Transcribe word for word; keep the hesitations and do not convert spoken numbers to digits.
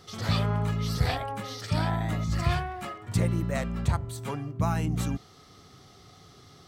Streck, streck, streck, streck. Tellibert taps von Bein zu